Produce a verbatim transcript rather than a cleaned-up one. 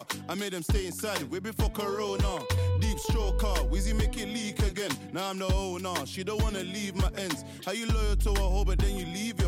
I made them stay inside, way before Corona. Deep stroker, Wheezy make it leak again. Now I'm the owner, she don't wanna leave my ends. How you loyal to a hoe but then you leave your